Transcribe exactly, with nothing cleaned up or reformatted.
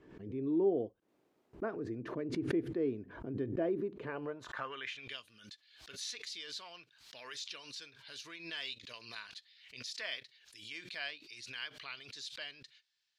in law. That was in twenty fifteen, under David Cameron's coalition government. But six years on, Boris Johnson has reneged on that. Instead, the U K is now planning to spend